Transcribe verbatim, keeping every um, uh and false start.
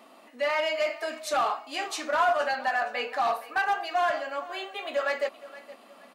Bene, detto ciò, io ci provo ad andare a Bake Off, ma non mi vogliono, quindi mi dovete...